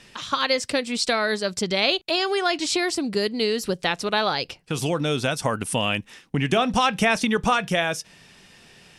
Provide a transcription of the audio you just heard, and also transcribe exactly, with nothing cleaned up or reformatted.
hottest country stars of today, and we like to share some good news with That's What I Like. Because Lord knows that's hard to find. When you're done podcasting your podcast,